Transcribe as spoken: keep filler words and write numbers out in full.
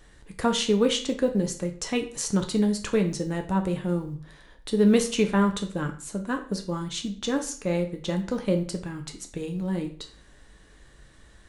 because she wished to goodness they'd take the snotty-nosed twins and their babby home, to the mischief out of that, so that was why she just gave a gentle hint about its being late.